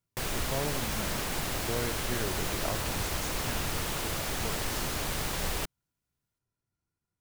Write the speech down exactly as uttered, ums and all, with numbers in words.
The following night, the boy appeared at the alchemist's tent with the corpse.